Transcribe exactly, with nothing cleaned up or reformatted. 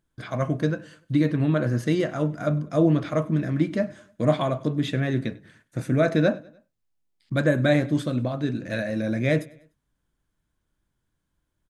اتحركوا كده، ودي كانت المهمه الاساسيه، او أب- اول ما اتحركوا من امريكا وراحوا على القطب الشمالي وكده. ففي الوقت ده بدات بقى هي توصل لبعض ال- العلاجات.